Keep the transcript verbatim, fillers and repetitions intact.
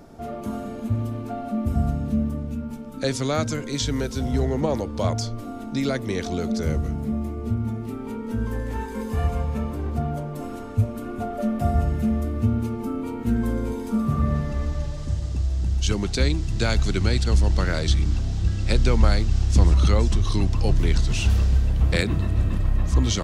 Even later is ze met een jonge man op pad. Die lijkt meer geluk te hebben. Zometeen duiken we de metro van Parijs in. Het domein van een grote groep oplichters. En van de